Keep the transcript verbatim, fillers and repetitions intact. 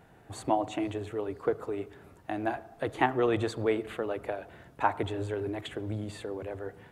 small changes really quickly, and that I can't really just wait for like a packages or the next release or whatever